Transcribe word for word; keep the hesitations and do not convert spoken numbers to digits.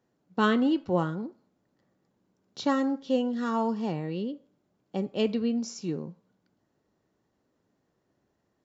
Bani Buang, Chan Keng Howe Harry, and Edwin Siew.